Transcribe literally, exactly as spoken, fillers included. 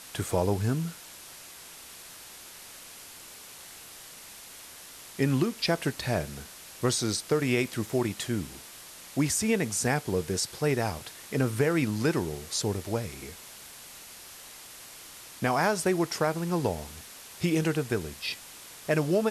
To follow him? In Luke chapter ten, verses thirty-eight through forty-two, we see an example of this played out in a very literal sort of way. Now as they were traveling along, he entered a village, and a woman